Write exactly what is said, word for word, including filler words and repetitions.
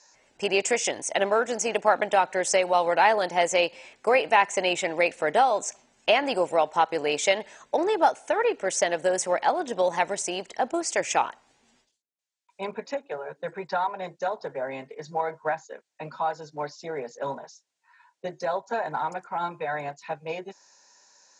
Pediatricians and emergency department doctors say while Rhode Island has a great vaccination rate for adults and the overall population, only about thirty percent of those who are eligible have received a booster shot. In particular, the predominant Delta variant is more aggressive and causes more serious illness. The Delta and Omicron variants have made this